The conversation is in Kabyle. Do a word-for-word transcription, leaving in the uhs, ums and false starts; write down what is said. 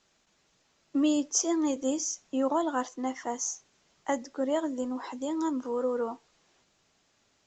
Mi yetti idis, yuɣal ɣer tnafa-s: ad d-ggriɣ din weḥd-i am bururu.